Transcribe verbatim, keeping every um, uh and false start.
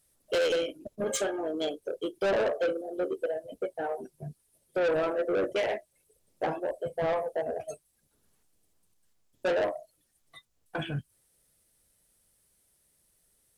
eh, mucho el movimiento y todo el mundo literalmente está aumentando. Todo donde tú quieras, estamos, estamos aumentando la gente. Pero, ajá.